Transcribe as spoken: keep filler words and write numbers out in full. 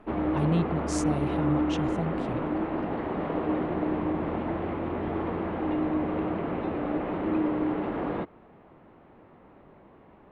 I need not say how much I thank you.